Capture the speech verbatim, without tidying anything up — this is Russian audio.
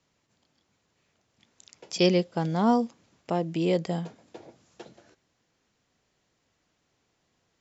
телеканал победа